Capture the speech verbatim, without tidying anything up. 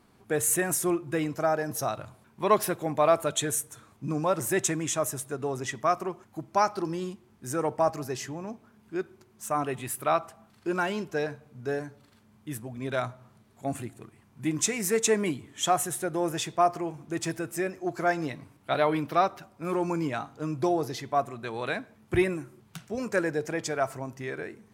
pe sensul de intrare în țară. Vă rog să comparați acest număr, zece mii șase sute douăzeci și patru, cu patru mii patruzeci și unu, cât s-a înregistrat înainte de izbucnirea conflictului. Din cei zece mii șase sute douăzeci și patru de cetățeni ucraineni care au intrat în România în douăzeci și patru de ore, prin punctele de trecere a frontierei,